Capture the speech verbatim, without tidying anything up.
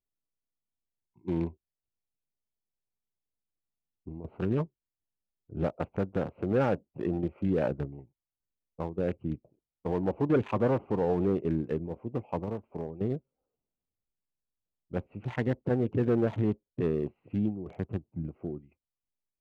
إمم. المصرية؟ لأ تصدق سمعت إن في أقدم يعني. أهو ده أكيد. هو المفروض الحضارة الفرعونية ال المفروض الحضارة الفرعونية بس في حاجات تانية كده ناحية الصين والحتت اللي فوق دي.